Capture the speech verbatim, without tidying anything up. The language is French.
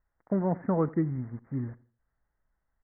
Convention recueillie, dit-il.